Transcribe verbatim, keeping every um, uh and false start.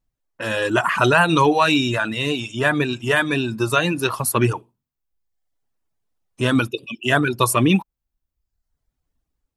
آه لا، حلها ان هو ي- يعني ايه، يعمل يعمل ديزاينز خاصه بيه هو. يعمل يعمل تصاميم.